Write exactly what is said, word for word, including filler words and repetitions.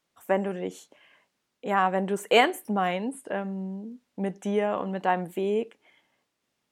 auch wenn du dich, ja, wenn du es ernst meinst ähm, mit dir und mit deinem Weg,